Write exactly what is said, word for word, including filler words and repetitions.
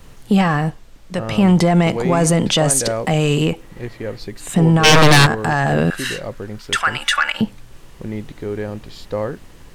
Yeah, the um, pandemic the wasn't just a if you have phenomena of twenty twenty. We need to go down to start.